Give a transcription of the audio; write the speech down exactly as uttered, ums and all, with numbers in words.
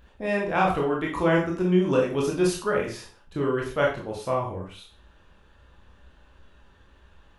and afterward declared that the new leg was a disgrace to a respectable sawhorse.